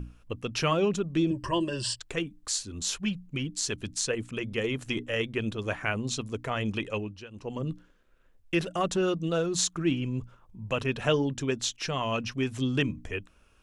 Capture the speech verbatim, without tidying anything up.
But the child had been promised cakes and sweetmeats if it safely gave the egg into the hands of the kindly old gentleman. It uttered no scream, but it held to its charge with limpet.